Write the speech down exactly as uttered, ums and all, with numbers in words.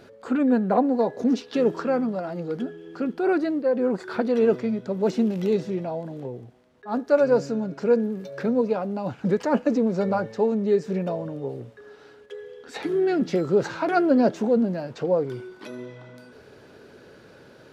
그러면 나무가 공식제로 크라는 건 아니거든. 그럼 떨어진 대로 이렇게 가지를 이렇게 더 멋있는 예술이 나오는 거고, 안 떨어졌으면 그런 궤목이 안 나오는데 잘라지면서 나 좋은 예술이 나오는 거고. 생명체, 그거 살았느냐 죽었느냐 정확히.